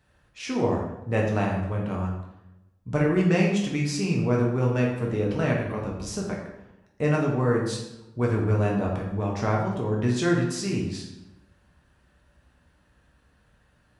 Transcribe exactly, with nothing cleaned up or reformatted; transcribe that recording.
Sure, Ned Land went on, but it remains to be seen whether we'll make for the Atlantic or the Pacific. In other words, whether we'll end up in well-traveled or deserted seas.